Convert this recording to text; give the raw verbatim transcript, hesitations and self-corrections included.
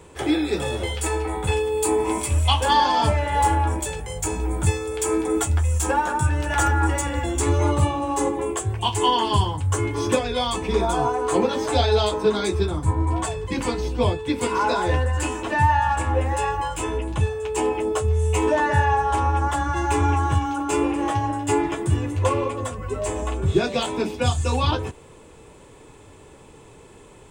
Pilih. Ah. Uh-uh. Skylark here now. I want a Skylark tonight, you know. Different squad, different style. You got to stop the what?